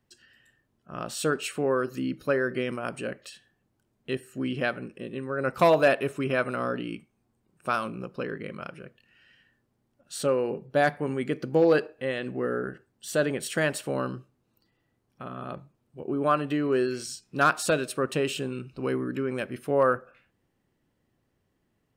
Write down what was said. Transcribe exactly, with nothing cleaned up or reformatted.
uh, search for the player game object if we haven't, and we're going to call that if we haven't already found the player game object. So back when we get the bullet and we're setting its transform, uh, what we want to do is not set its rotation the way we were doing that before.